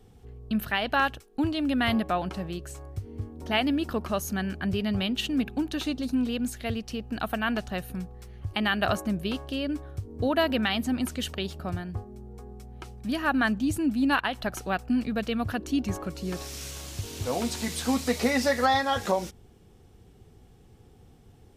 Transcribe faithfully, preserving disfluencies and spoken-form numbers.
Im Freibad und im Gemeindebau unterwegs. Kleine Mikrokosmen, an denen Menschen mit unterschiedlichen Lebensrealitäten aufeinandertreffen, einander aus dem Weg gehen oder gemeinsam ins Gespräch kommen. Wir haben an diesen Wiener Alltagsorten über Demokratie diskutiert. Bei uns gibt's gute Käsekleiner, kommt.